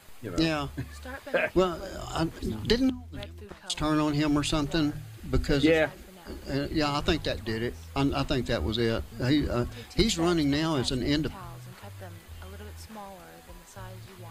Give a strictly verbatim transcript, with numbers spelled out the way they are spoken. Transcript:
You know. Yeah. Well, I didn't turn on him or something because. Yeah. Uh, yeah, I think that did it. I, I think that was it. He uh, he's running now as an independent.